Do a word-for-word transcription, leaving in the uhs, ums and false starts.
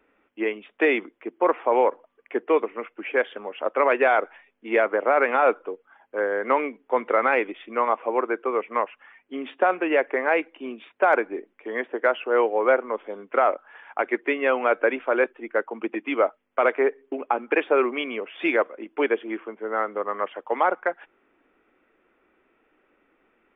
e instei que, por favor, que todos nos puxésemos a traballar e a berrar en alto, eh, non contra naide, sino a favor de todos nós, instándolle a quen hai que instarlle, que en este caso é o goberno central, a que teña unha tarifa eléctrica competitiva para que a empresa de aluminio siga e poida seguir funcionando na nosa comarca.